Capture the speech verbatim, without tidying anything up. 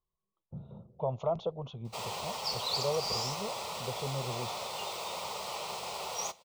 Quan França ha aconseguit tot això, es posà de per vida de fer més abusos.